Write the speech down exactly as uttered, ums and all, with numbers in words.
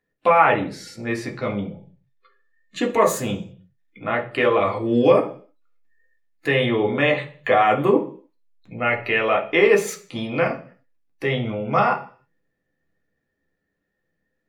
pares nesse caminho. Tipo assim, naquela rua tem o mercado, naquela esquina tem uma